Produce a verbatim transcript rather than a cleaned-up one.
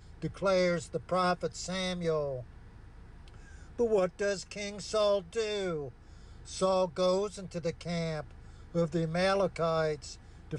declares the prophet Samuel. But what does King Saul do? Saul goes into the camp of the Amalekites